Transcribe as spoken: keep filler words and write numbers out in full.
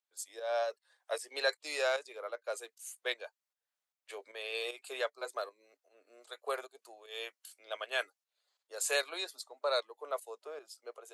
universidad, hacer mil actividades, llegar a la casa y pf, venga, yo me quería plasmar un, un, un recuerdo que tuve pf, en la mañana y hacerlo y después compararlo con la foto es, me parece